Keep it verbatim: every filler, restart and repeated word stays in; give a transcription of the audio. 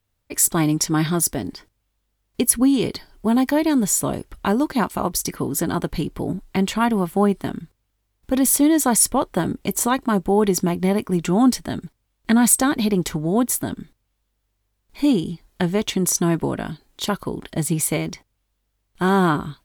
explaining to my husband. It's weird. When I go down the slope, I look out for obstacles and other people and try to avoid them. But as soon as I spot them, it's like my board is magnetically drawn to them, and I start heading towards them. He, a veteran snowboarder, chuckled as he said, "Ah,